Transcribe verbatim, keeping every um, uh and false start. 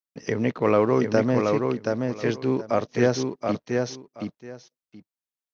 ehuneko laurogeita hemeretzik ez du arteaz arteaz